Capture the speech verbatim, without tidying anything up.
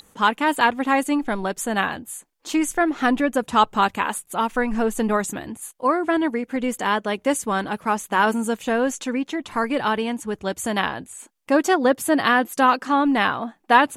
Podcast advertising from Libsyn Ads. Choose from hundreds of top podcasts offering host endorsements, or run a reproduced ad like this one across thousands of shows to reach your target audience with Libsyn Ads. Go to libsyn ads dot com now. That's